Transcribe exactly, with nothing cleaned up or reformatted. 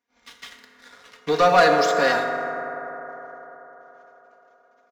Ну давай, мужская.